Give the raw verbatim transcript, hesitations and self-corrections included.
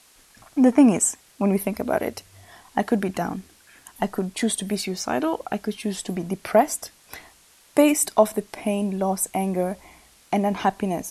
The thing is, when we think about it, I could be down. I could choose to be suicidal. I could choose to be depressed, based off the pain, loss, anger, and unhappiness